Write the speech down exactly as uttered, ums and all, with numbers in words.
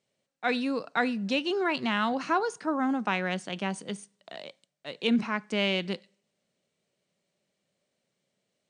Are you are you gigging right now? How has coronavirus, I guess, is uh, uh, impacted